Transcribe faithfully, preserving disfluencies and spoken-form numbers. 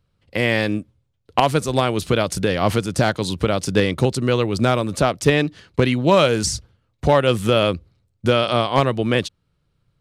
And offensive line was put out today. Offensive tackles was put out today. And Kolton Miller was not on the top ten, but he was part of the, the uh, honorable mention.